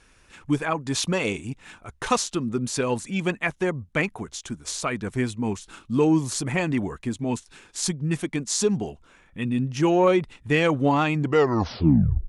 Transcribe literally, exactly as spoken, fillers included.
Without dismay, accustomed themselves even at their banquets to the sight of his most loathsome handiwork, his most significant symbol, and enjoyed their wine the better for